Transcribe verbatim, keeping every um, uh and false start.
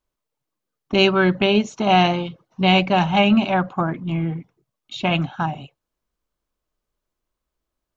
They were based at Nangahang Airport near Shanghai.